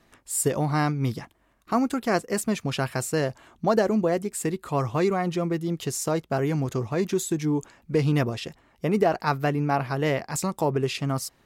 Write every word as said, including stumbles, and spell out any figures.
سئو هم میگن. همونطور که از اسمش مشخصه، ما در اون باید یک سری کارهایی رو انجام بدیم که سایت برای موتورهای جستجو بهینه باشه. یعنی در اولین مرحله اصلا قابل شناس